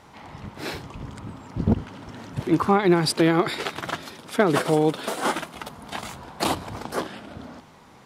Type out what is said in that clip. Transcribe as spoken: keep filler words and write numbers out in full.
Been quite a nice day out, fairly cold.